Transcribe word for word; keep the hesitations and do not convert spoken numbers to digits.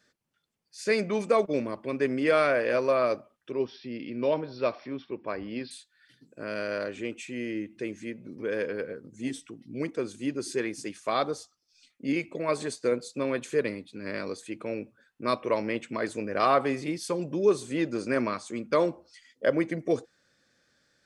Sem dúvida alguma, a pandemia ela trouxe enormes desafios para o país. Uh, a gente tem vi, é, visto muitas vidas serem ceifadas e com as gestantes não é diferente, né? Elas ficam naturalmente mais vulneráveis e são duas vidas, né, Márcio? Então, é muito importante